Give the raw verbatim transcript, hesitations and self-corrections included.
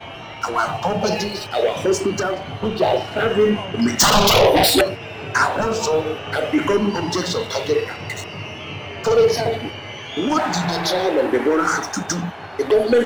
our properties, our hospitals, which are serving the majority of Islam, are also have become objects of target practice. For example, what did the trial of Deborah have to do? The government